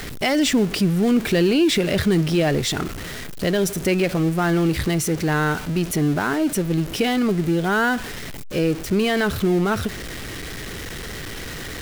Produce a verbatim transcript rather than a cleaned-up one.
איזשהו כיוון כללי של איך נגיע לשם. בסדר, אסטרטגיה כמובן לא נכנסת לביטס אנד בייטס, אבל היא כן מגדירה את מי אנחנו, מה...